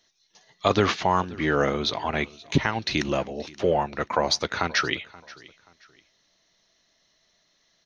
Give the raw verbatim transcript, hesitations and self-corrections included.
Other farm bureaus on a county level formed across the country.